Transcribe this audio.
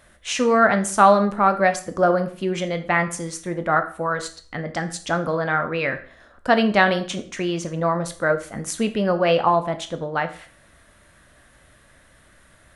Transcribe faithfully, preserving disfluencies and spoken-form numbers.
Sure and solemn progress, the glowing fusion advances through the dark forest and the dense jungle in our rear, cutting down ancient trees of enormous growth and sweeping away all vegetable life.